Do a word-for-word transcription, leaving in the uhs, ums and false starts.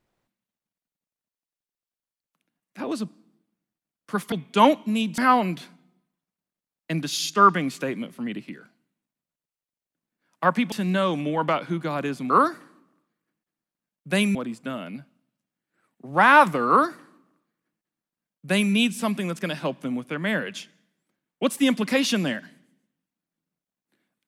That was a profound, don't need sound and disturbing statement for me to hear. Are people to know more about who God is and more? They know what he's done. Rather, they need something that's going to help them with their marriage. What's the implication there?